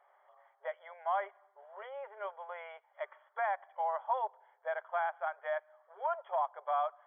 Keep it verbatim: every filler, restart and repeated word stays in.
that you might reasonably expect or hope that a class on debt would talk about